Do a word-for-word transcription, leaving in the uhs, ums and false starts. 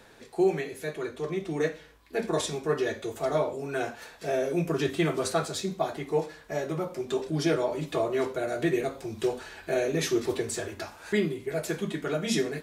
Come effettua le torniture? Nel prossimo progetto farò un, eh, un progettino abbastanza simpatico eh, dove appunto userò il tornio per vedere appunto eh, le sue potenzialità. Quindi grazie a tutti per la visione.